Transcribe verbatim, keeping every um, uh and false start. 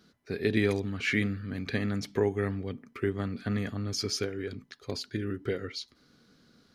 The ideal machine maintenance program would prevent any unnecessary and costly repairs.